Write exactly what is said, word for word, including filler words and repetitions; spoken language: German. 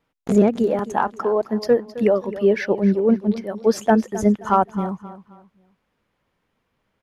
Sehr geehrte Abgeordnete, die Europäische Union und Russland sind Partner.